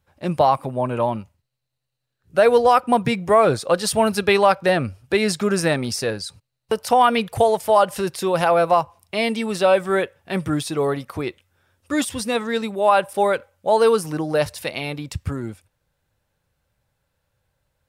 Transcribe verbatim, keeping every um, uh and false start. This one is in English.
and Barker wanted on. They were like my big bros. I just wanted to be like them, be as good as them, he says. The time he'd qualified for the tour, however, Andy was over it and Bruce had already quit. Bruce was never really wired for it, while there was little left for Andy to prove.